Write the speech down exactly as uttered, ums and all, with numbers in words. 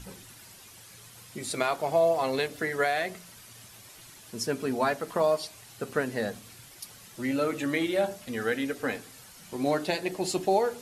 Use some alcohol on a lint-free rag and simply wipe across the print head. Reload your media and you're ready to print. For more technical support,